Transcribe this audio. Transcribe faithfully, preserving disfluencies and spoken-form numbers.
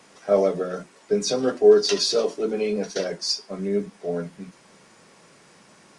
however, been some reports of self-limiting effects on newborn infants.